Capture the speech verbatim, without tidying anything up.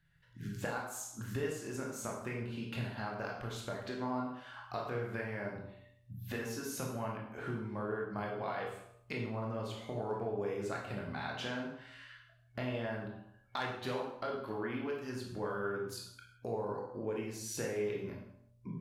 that's this isn't something he can have that perspective on, other than this is someone who murdered my wife in one of the most horrible ways I can imagine. And I don't agree with his words or what he's saying,